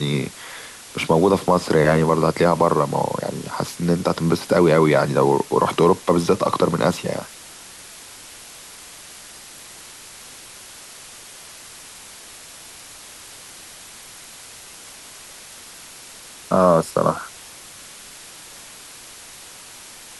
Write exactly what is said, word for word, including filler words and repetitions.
مش موجودة في مصر يعني، برضه هتلاقيها بره. ما هو يعني حاسس ان انت هتنبسط قوي قوي يعني لو رحت اوروبا بالذات اكتر من اسيا يعني. اه الصراحة.